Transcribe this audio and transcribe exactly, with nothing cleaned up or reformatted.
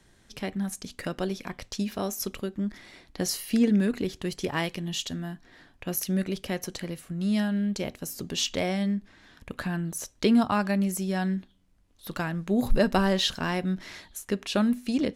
hast, dich körperlich aktiv auszudrücken. Da ist viel möglich durch die eigene Stimme. Du hast die Möglichkeit zu telefonieren, dir etwas zu bestellen. Du kannst Dinge organisieren, sogar ein Buch verbal schreiben. Es gibt schon viele